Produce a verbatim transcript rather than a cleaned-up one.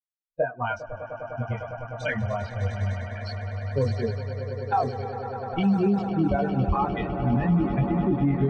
that last part. Okay, second to last part. Now, English, anybody in the pocket, and then you, I think it would be a good